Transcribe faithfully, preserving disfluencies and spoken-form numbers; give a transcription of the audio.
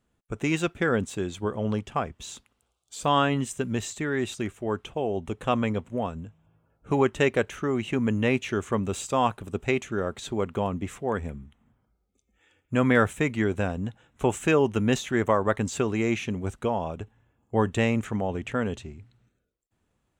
But these appearances were only types, signs that mysteriously foretold the coming of one who would take a true human nature from the stock of the patriarchs who had gone before him. No mere figure, then, fulfilled the mystery of our reconciliation with God, ordained from all eternity.